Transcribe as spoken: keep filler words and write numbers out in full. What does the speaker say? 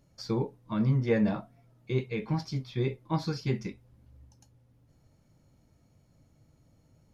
Arkansas, en Indiana et est constituée en société.